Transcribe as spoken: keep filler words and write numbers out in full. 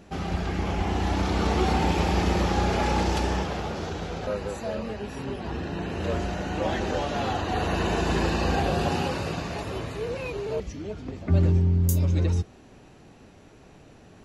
Tu montes, mais t'as pas d'avion. Je veux dire,